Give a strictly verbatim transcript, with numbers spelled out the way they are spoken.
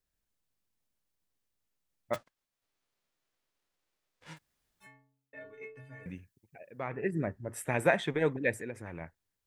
وايه التفاهه دي؟ بعد اذنك ما تستهزأش بيا وتجيب لي اسئله سهله.